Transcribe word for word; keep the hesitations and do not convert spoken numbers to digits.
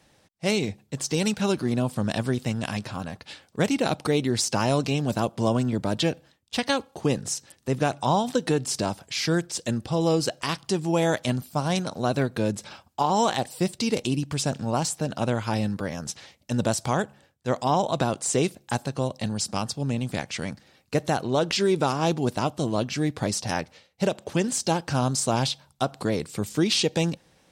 Hey, it's Danny Pellegrino from Everything Iconic. Ready to upgrade your style game without blowing your budget? Check out Quince. They've got all the good stuff, shirts and polos, activewear and fine leather goods, all at fifty to eighty percent less than other high-end brands. And the best part? They're all about safe, ethical, and responsible manufacturing. Get that luxury vibe without the luxury price tag. Hit up quince.com slash upgrade for free shipping